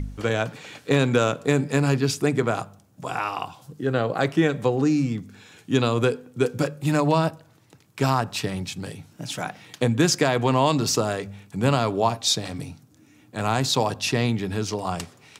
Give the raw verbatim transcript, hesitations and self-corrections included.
that. And, uh, and, and I just think about, wow, you know, I can't believe, you know, that, that, but you know what? God changed me. That's right. And this guy went on to say, and then I watched Sammy, and I saw a change in his life.